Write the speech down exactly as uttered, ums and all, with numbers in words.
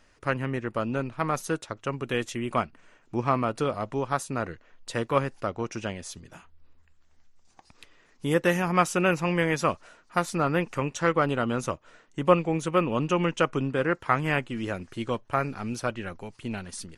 비판 혐의를 받는 하마스 작전부대 지휘관 무하마드 아부 하스나를 제거했다고 주장했습니다. 이에 대해 하마스는 성명에서 하스나는 경찰관이라면서 이번 공습은 원조 물자 분배를 방해하기 위한 비겁한 암살이라고 비난했습니다.